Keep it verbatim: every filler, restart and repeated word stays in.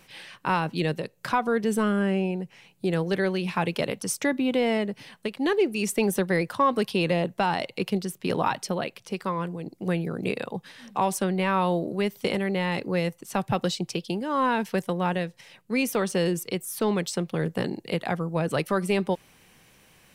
uh, you know, the cover design, you know, literally how to get it distributed. Like none of these things are very complicated, but it can just be a lot to like take on when, when you're new. Also now with the internet, with self-publishing taking off, with a lot of resources, it's so much simpler than it ever was. Like for example,